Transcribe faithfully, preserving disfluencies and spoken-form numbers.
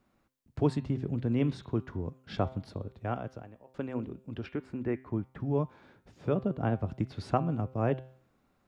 positive Unternehmenskultur schaffen sollt. Ja? Also eine offene und unterstützende Kultur fördert einfach die Zusammenarbeit